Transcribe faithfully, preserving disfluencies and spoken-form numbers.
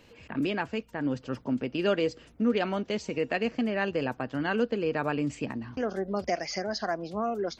También afecta a nuestros competidores. Nuria Montes, secretaria general de la patronal hotelera valenciana. Los ritmos de reservas ahora mismo los